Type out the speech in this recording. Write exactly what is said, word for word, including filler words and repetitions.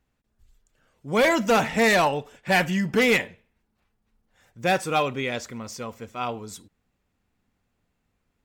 Where the hell have you been? That's what I would be asking myself if I was